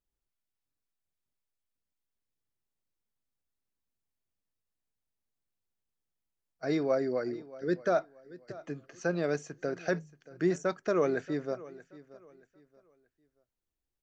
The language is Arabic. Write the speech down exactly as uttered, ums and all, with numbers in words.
ايوه ايوه ايوه. طب انت انت انت ثانية بس، انت بتحب بيس اكتر ولا فيفا؟